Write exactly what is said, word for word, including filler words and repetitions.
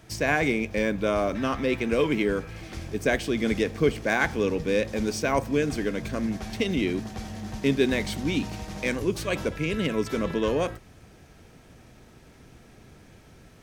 sagging and uh, not making it over here, it's actually going to get pushed back a little bit, and the south winds are going to continue into next week. And it looks like the Panhandle is going to blow up.